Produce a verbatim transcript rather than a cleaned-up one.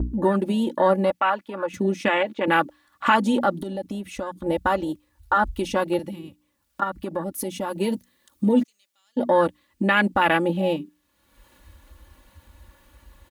गोंडवी और नेपाल के मशहूर शायर जनाब हाजी अब्दुल लतीफ़ शौक़ नेपाली आपके शागिर्द हैं। आपके बहुत से शागिर्द मुल्क नेपाल और नानपारा में हैं।